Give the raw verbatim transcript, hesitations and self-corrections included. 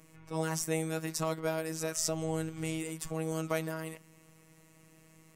The last thing that they talk about is that someone made a twenty-one by nine